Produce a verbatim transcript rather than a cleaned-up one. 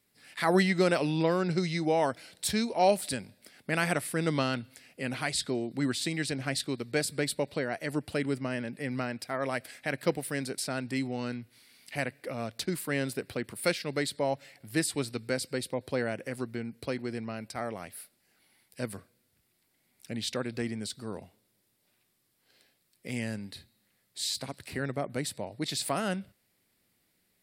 How are you going to learn who you are? Too often, man, I had a friend of mine in high school. We were seniors in high school. The best baseball player I ever played with my, in, in my entire life. Had a couple friends that signed D one. Had a, uh, two friends that played professional baseball. This was the best baseball player I'd ever been played with in my entire life. Ever. And he started dating this girl. And stopped caring about baseball, which is fine.